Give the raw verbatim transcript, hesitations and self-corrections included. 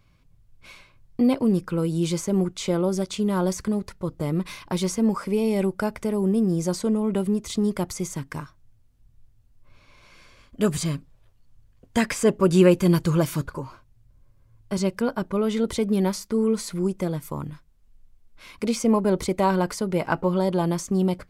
Neuniklo jí, že se mu čelo začíná lesknout potem a že se mu chvěje ruka, kterou nyní zasunul do vnitřní kapsy saka. Dobře, tak se podívejte na tuhle fotku, řekl a položil před ní na stůl svůj telefon. Když si mobil přitáhla k sobě a pohlédla na snímek,